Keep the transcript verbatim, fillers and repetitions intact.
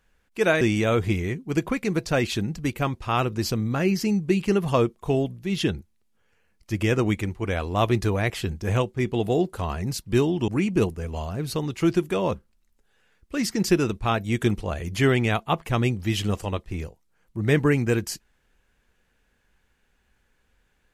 G'day, C E O here with a quick invitation to become part of this amazing beacon of hope called Vision. Together we can put our love into action to help people of all kinds build or rebuild their lives on the truth of God. Please consider the part you can play during our upcoming Vision-a-thon appeal, remembering that it's